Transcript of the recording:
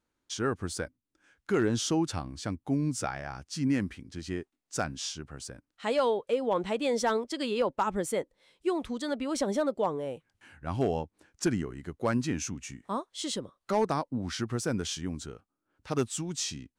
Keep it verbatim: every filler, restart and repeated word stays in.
百分之十二， 个人收藏像公仔啊、纪念品这些占 百分之十， 还有诶网台电商这个也有 百分之八， 用途真的比我想象的广诶。然后哦，这里有一个关键数据啊，是什么？高达 百分之五十 的使用者，他的租期